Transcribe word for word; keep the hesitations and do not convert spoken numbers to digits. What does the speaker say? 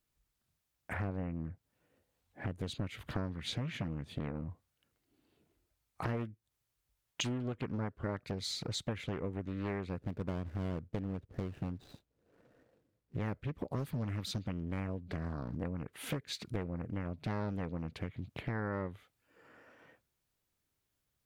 having had this much of conversation with you, I do look at my practice, especially over the years, I think about how I've been with patients. Yeah, people often want to have something nailed down. They want it fixed, they want it nailed down, they want it taken care of.